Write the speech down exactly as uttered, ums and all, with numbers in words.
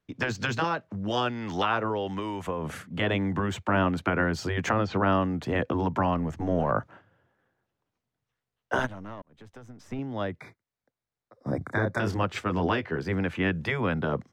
there's there's not one lateral move of getting Bruce Brown is better. So you're trying to surround LeBron with more. I don't know. It just doesn't seem like like that does much for the Lakers, even if you do end up